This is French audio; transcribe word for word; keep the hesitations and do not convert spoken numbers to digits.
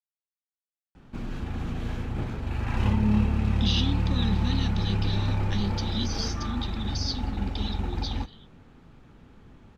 Jean-Paul Valabrega a été résistant durant la Seconde Guerre mondiale.